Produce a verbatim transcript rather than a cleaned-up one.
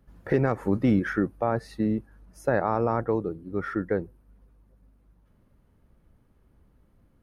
佩纳福蒂是巴西塞阿拉州的一个市镇。